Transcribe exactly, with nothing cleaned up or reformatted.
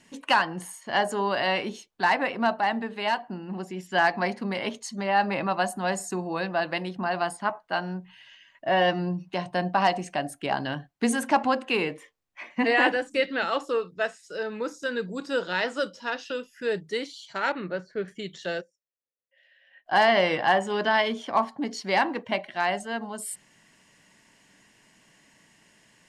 Nicht ganz. Also äh, ich bleibe immer beim Bewerten, muss ich sagen, weil ich tue mir echt schwer, mir immer was Neues zu holen, weil wenn ich mal was hab, dann, ähm, ja, dann behalte ich es ganz gerne, bis es kaputt geht. Ja, das geht mir auch so. Was äh, musste eine gute Reisetasche für dich haben? Was für Features? Ey, also da ich oft mit schwerem Gepäck reise, muss